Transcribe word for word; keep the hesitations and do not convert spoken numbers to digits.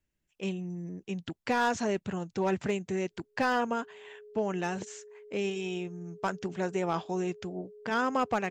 en, en tu casa, de pronto al frente de tu cama, pon las eh, pantuflas debajo de tu cama para